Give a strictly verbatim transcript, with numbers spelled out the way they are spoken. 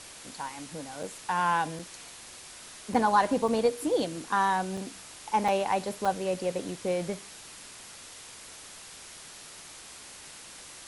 time, who knows, um, than a lot of people made it seem. Um, and I, I just love the idea that you could